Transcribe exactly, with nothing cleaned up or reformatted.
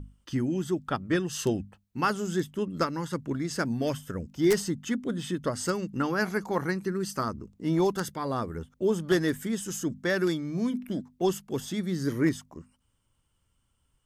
que usa o cabelo solto. Mas os estudos da nossa polícia mostram que esse tipo de situação não é recorrente no estado. Em outras palavras, os benefícios superam em muito os possíveis riscos.